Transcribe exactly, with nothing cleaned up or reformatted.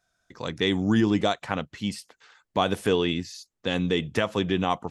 Like they really got kind of pieced by the Phillies. Then they definitely did not